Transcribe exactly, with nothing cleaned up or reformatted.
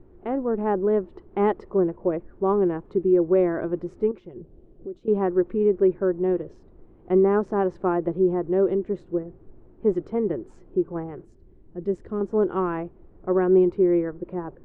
Edward had lived at Glennaquoich long enough to be aware of a distinction which he had repeatedly heard noticed, and now satisfied that he had no interest with his attendants, he glanced a disconsolate eye around the interior of the cabin.